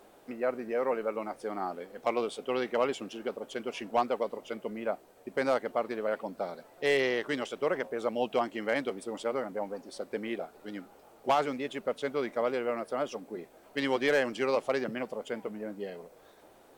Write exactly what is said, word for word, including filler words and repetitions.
miliardi di euro a livello nazionale, e parlo del settore dei cavalli, sono circa trecentocinquanta quattrocento mila, dipende da che parte li vai a contare, e quindi è un settore che pesa molto anche in Veneto, visto considerato che ne abbiamo ventisettemila, quindi quasi un dieci per cento dei cavalli a livello nazionale sono qui, quindi vuol dire un giro d'affari di almeno trecento milioni di euro.